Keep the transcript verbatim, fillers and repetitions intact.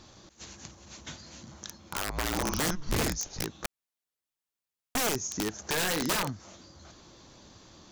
А мы уже вместе, вместе втроем.